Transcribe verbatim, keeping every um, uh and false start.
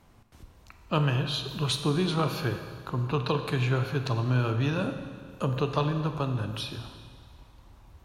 A més, l'estudi es va fer, com tot el que jo he fet a la meva vida, amb total independència.